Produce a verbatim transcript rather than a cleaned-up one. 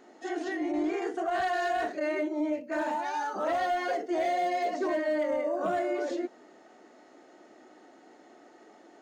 Тяжелее свахника, ой, ты же, ой,